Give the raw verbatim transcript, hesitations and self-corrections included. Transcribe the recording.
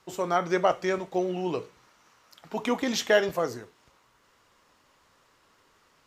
Bolsonaro debatendo com o Lula. Porque o que eles querem fazer?